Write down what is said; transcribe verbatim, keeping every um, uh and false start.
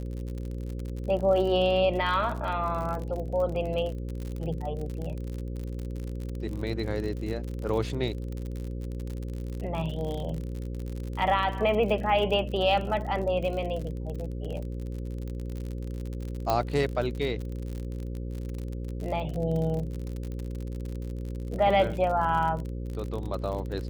देखो ये ना आ, तुमको दिन में ही दिखाई देती है। दिन में ही दिखाई देती है? रोशनी? नहीं, रात में भी दिखाई देती है बट अंधेरे में नहीं दिखाई देती है। आंखें, पलके? नहीं, गलत जवाब। तो तुम बताओ फिर।